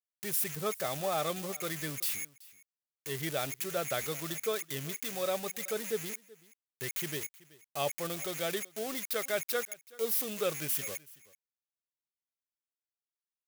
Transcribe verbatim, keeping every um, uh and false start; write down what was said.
ଅତି ଶୀଘ୍ର କାମ ଆରମ୍ଭ କରିଦେଉଛି। ଏହି ରାଞ୍ଚୁଡ଼ା ଦାଗଗୁଡ଼ିକ ଏମିତି ମରାମତି କରିଦେବି, ଦେଖିବେ ଆପଣଙ୍କ ଗାଡ଼ି ପୁଣି ଚକାଚକ୍ ଓ ସୁନ୍ଦର ଦିଶିବ।